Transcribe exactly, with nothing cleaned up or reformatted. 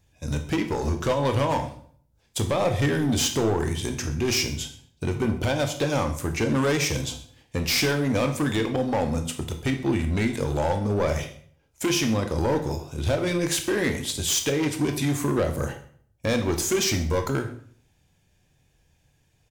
and the people who call it home. It's about hearing the stories and traditions that have been passed down for generations and sharing unforgettable moments with the people you meet along the way. Fishing like a local is having an experience that stays with you forever. And with Fishing Booker,